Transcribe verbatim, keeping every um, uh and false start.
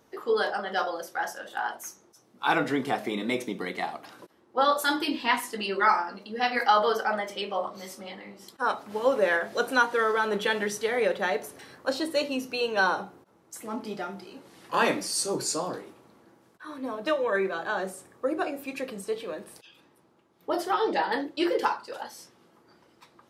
Cool it on the double espresso shots. I don't drink caffeine, it makes me break out. Well, something has to be wrong. You have your elbows on the table, Miss Manners. Oh, whoa there. Let's not throw around the gender stereotypes. Let's just say he's being, uh, slumpty dumpty. I am so sorry. Oh no, don't worry about us. Worry about your future constituents. What's wrong, John? You can talk to us.